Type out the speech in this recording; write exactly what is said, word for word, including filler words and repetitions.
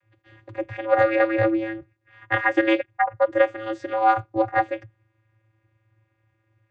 كانت حلوة أوي أوي أوي يعني. أنا حاسس إن هي كانت أفضل طريقة في النص اللي هو وقفت